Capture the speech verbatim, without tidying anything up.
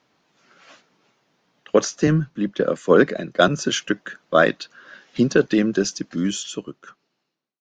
Trotzdem blieb der Erfolg ein ganzes Stück weit hinter dem des Debüts zurück.